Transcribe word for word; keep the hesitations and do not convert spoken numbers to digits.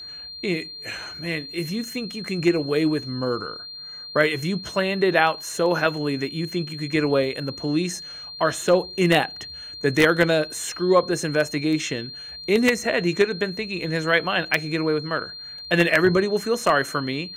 It, man, if you think you can get away with murder, right? If you planned it out so heavily that you think you could get away, and the police are so inept that they're going to screw up this investigation, in his head, he could have been thinking in his right mind, I could get away with murder. And then everybody will feel sorry for me.